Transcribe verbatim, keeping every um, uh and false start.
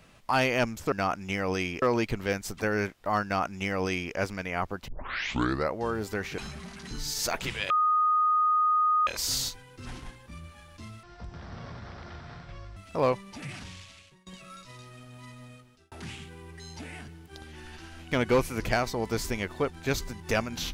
I am not nearly thoroughly convinced that there are not nearly as many opportunities. That word is there should. Succubus. Hello. Gonna go through the castle with this thing equipped just to demonstrate.